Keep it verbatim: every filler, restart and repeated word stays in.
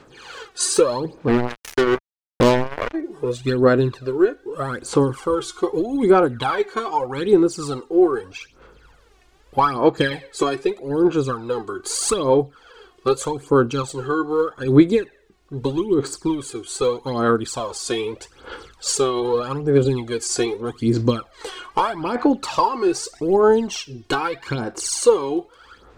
So, let's get right into the rip. Alright, so our first card. Oh, we got a die cut already, and this is an orange. Wow, okay. So I think oranges are numbered. So, let's hope for a Justin Herbert. We get blue exclusive, so... Oh, I already saw a Saint. So, I don't think there's any good Saint rookies, but... Alright, Michael Thomas, orange die cut. So,